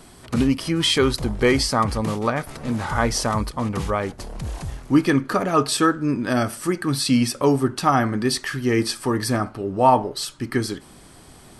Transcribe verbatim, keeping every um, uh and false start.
An E Q shows the bass sound on the left and the high sound on the right. We can cut out certain uh, frequencies over time, and this creates, for example, wobbles, because it